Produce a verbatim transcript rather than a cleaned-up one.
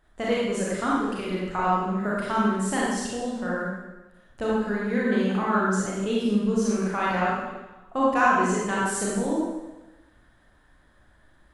That it was a complicated problem her common sense told her, though her yearning arms and aching bosom cried out, "Oh God, is it not simple?"